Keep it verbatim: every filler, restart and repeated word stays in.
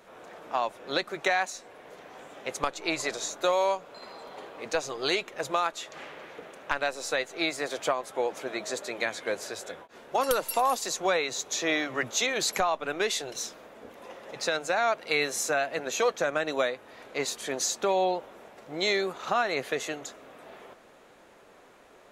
of liquid gas. It's much easier to store, it doesn't leak as much, and as I say, it's easier to transport through the existing gas grid system. One of the fastest ways to reduce carbon emissions, it turns out, is, uh, in the short term anyway, is to install new, highly efficient